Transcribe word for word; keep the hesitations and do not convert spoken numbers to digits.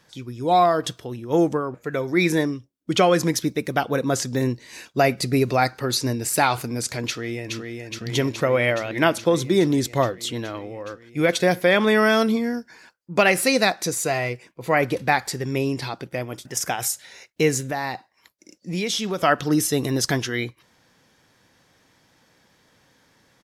you where you are, to pull you over for no reason, which always makes me think about what it must have been like to be a black person in the South in this country and, and Jim Crow era. You're not supposed to be in these parts, you know, or you actually have family around here. But I say that to say, before I get back to the main topic that I want to discuss, is that the issue with our policing in this country